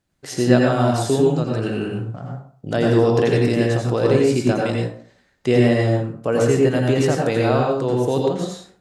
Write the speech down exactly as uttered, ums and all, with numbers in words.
que se llama Zoom, donde el- ah, hay dos o tres que tienen esos poderes y también tienen, parece que tienen la pieza pegado todo fotos